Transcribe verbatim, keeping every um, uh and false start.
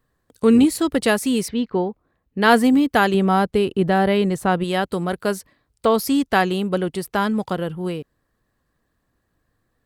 انیس سو پچاسی عیسوی کو ناظم تعلیمات ادارہ نصابیات و مرکز توسیع تعلیم بلوچستان مقرر ہوئے ۔